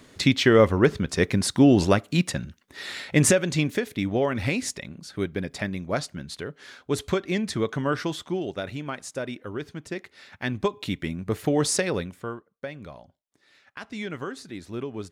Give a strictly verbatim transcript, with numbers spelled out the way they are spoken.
teacher of arithmetic in schools like Eton. In seventeen fifty, Warren Hastings, who had been attending Westminster, was put into a commercial school that he might study arithmetic and bookkeeping before sailing for Bengal. At the universities, Liddell was